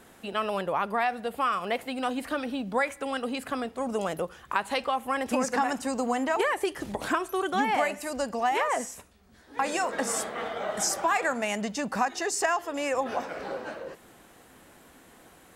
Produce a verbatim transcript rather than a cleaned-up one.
on the window. I grabs the phone. Next thing you know, he's coming. He breaks the window. He's coming through the window. I take off running towards the He's coming through the window? Yes, he comes through the glass. You break through the glass? Yes. Are you a, a Spider-Man? Did you cut yourself? I mean... Oh.